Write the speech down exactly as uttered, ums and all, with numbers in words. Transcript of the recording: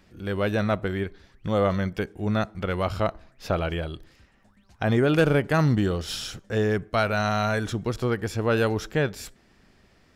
le vayan a pedir nuevamente una rebaja salarial. A nivel de recambios, eh, para el supuesto de que se vaya Busquets,